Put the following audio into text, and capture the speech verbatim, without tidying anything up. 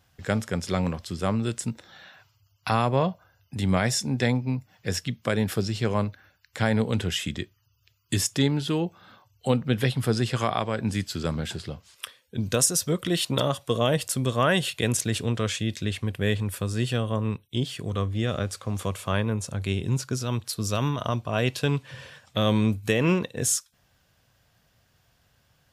ganz, ganz lange noch zusammensitzen. Aber die meisten denken, es gibt bei den Versicherern keine Unterschiede. Ist dem so? Und mit welchem Versicherer arbeiten Sie zusammen, Herr Schüssler? Das ist wirklich nach Bereich zu Bereich gänzlich unterschiedlich, mit welchen Versicherern ich oder wir als Comfort Finance A G insgesamt zusammenarbeiten. Ähm, denn es